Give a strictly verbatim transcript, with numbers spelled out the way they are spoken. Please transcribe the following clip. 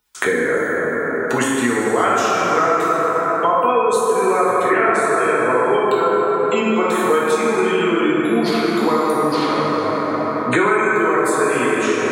Пустил младший брат, попала стрела в грязное болото и подхватила ее лягушек-лакуша. Говорит Иван Царевич: